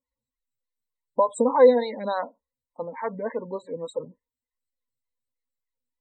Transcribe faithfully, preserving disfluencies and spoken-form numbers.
فبصراحة يعني أنا أنا لحد آخر جزء مثلا